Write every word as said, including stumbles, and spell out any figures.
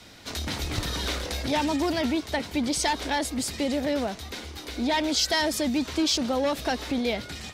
Я могу набить так пятьдесят раз без перерыва. Я мечтаю забить тысячу голов, как Пеле.